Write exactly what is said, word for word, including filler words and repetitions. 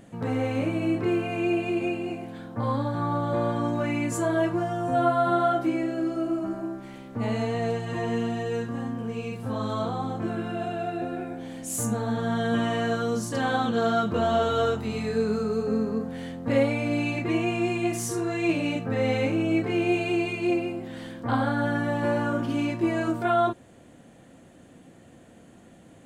Baby, always I will love you, Heavenly Father smiles down above you. Baby, sweet baby, I'll keep you from